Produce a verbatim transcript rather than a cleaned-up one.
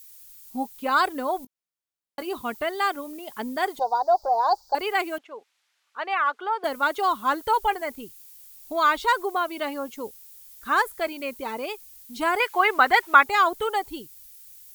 હું ક્યારનો મારી હોટલના રૂમની અંદર જવાનો પ્રયાસ કરી રહ્યો છું, અને આગલો દરવાજો હાલતો પણ નથી. હું આશા ગુમાવી રહ્યો છું, ખાસ કરીને ત્યારે જ્યારે કોઈ મદદ માટે આવતું નથી.